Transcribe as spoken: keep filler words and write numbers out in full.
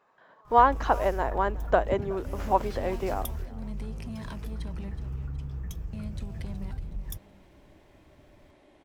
One cup and like one third, and you vomit everything out.